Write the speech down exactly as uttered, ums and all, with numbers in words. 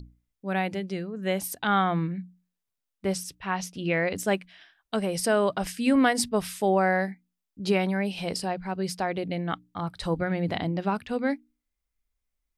what I did do this um this past year. It's like, okay, so a few months before January hit, so I probably started in October, maybe the end of October.